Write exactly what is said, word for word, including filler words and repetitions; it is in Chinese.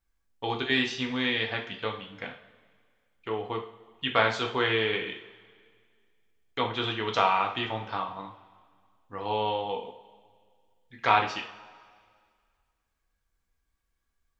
我对腥味还比较敏感，就我会一般是会，要么就是油炸避风塘，然后咖喱蟹。